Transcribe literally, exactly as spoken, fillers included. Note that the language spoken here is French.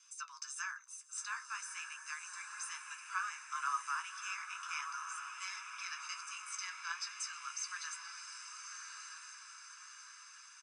irresistible desserts. Start by saving thirty-three percent with Prime on all body care and candles. Then get a fifteen stem bunch of tulips for just